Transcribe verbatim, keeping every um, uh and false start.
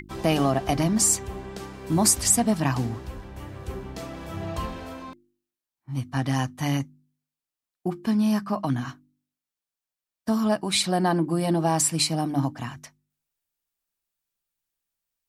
Taylor Adams, Most sebevrahů. Vypadáte úplně jako ona. Tohle už Lena Nguyenová slyšela mnohokrát.